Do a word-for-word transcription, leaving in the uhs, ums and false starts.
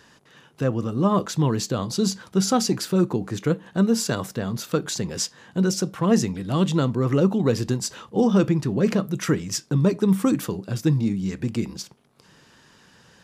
There were the Larks Morris Dancers, the Sussex Folk Orchestra and the South Downs Folk Singers, and a surprisingly large number of local residents, all hoping to wake up the trees and make them fruitful as the new year begins.